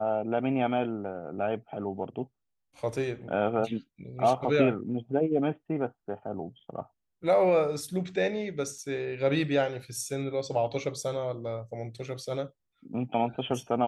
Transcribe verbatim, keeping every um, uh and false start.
آه لامين يامال آه، لعيب حلو برضو. خطير. اه مش اه مش خطير، طبيعي. مش زي ميسي بس حلو بصراحة. لا هو اسلوب تاني بس غريب، يعني في السن اللي هو سبعتاشر سنة ولا تمنتاشر سنة. من تمنتاشر سنة